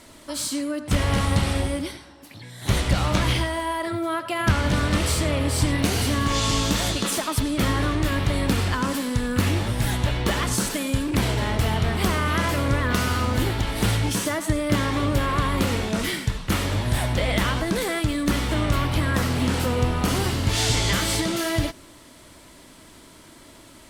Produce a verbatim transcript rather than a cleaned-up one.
Wish you were dead. Go ahead and walk out on a chasing down. He tells me that I'm nothing without him. The best thing that I've ever had around. He says that I'm a liar, that I've been hanging with the wrong kind of people, and I should learn to